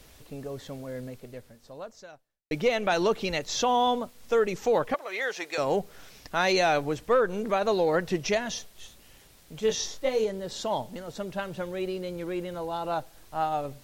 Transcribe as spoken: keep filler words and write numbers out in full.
can go somewhere and make a difference. So let's uh, begin by looking at Psalm thirty-four. A couple of years ago, I uh, was burdened by the Lord to just just stay in this psalm. You know, sometimes I'm reading and you're reading a lot of uh,